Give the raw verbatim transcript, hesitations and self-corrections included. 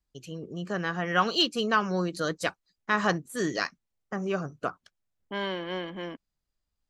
你听，你可能很容易听到母语者讲，它很自然，但是又很短。嗯嗯嗯。